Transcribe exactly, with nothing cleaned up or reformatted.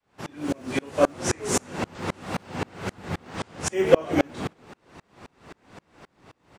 zero point six. Save document.